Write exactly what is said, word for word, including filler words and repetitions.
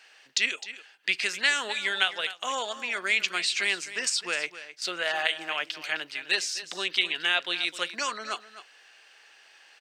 do. Because now you're not like, oh, let me arrange my strands this way so that, you know, I can kind of do this blinking and that blinking. It's like, no, no, no.